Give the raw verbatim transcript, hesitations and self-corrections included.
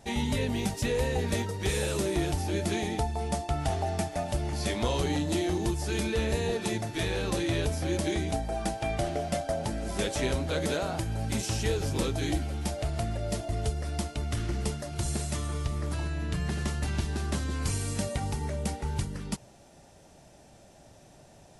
И метели белые цветы, зимой не уцелели белые цветы. Зачем тогда исчезла ты?